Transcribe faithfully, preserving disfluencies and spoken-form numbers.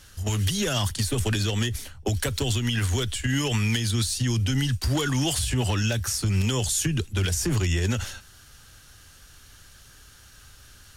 Billard qui s'offre désormais aux quatorze mille voitures, mais aussi aux deux mille poids lourds sur l'axe nord-sud de la Sévrienne.